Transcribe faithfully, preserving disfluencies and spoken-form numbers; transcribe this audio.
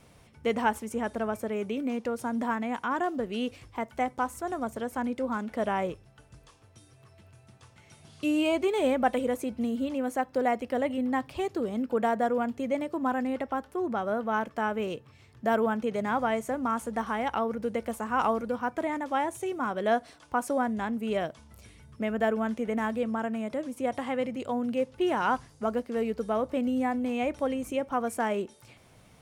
දෙදහස් විසිහතර වසරේදී නේටෝ සන්ධානය ආරම්භ වී හැත්තෑ පස් වන වසර සනිටුහන් කරයි. ඊයේ දිනේ බටහිර සිඩ්නීහි නිවසක් තුළ ඇති කළ ගින්නක් හේතුවෙන් කුඩා දරුවන් තිදෙනෙකු මරණයට පත් වූ බව වාර්තා වේ. දරුවන් තිදෙනා වයස මාස දහය, අවුරුදු දෙක සහ අවුරුදු හතර යන වයස් සීමාවල පසුවන්නන් විය. මෙම දරුවන් තිදෙනාගේ මරණයට විසිඅට හැවිරිදි ඔවුන්ගේ පියා වගකිව යුතු බව පෙනී යන්නේ යයි පොලිසිය පවසයි.